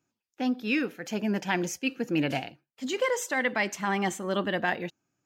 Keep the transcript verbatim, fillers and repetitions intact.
Thank you for taking the time to speak with me today. Could you get us started by telling us a little bit about yourself?